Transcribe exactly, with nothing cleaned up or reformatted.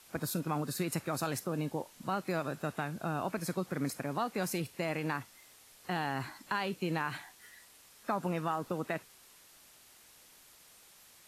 opetussuunnitelman muutos itsekin osallistuin niin kuin valtio, tota, opetus- ja kulttuuriministeriön valtiosihteerinä, ää, äitinä, kaupunginvaltuutettuna